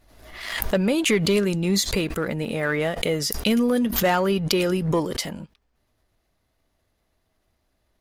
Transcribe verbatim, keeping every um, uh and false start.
The major daily newspaper in the area is Inland Valley Daily Bulletin.